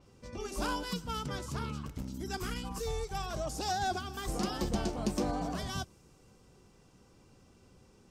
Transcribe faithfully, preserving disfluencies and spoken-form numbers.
Who is always by my side? He's a mighty God, oh, serve on my side.